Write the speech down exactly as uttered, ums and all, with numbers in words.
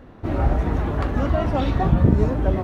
¿No traes ahorita?